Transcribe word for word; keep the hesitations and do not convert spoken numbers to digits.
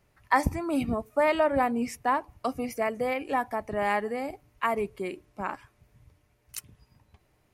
Asimismo fue el organista oficial de la catedral de Arequipa.